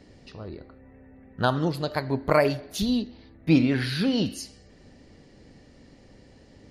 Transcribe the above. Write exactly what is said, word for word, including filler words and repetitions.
человека. Нам нужно как бы пройти, пережить